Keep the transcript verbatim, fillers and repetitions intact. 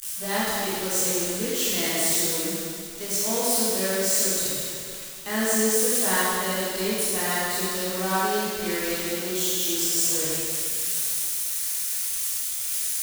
That it was a rich man's tomb is also very certain, as is the fact that it dates back to the Herodian period in which Jesus lived.